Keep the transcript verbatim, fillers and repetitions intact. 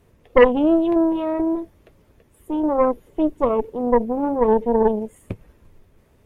The reunion scene was featured in the Blu-ray release.